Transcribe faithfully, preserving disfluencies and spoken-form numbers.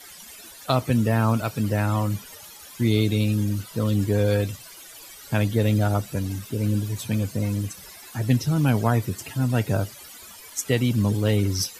up and down, up and down, creating, feeling good, kind of getting up and getting into the swing of things. I've been telling my wife it's kind of like a steady malaise.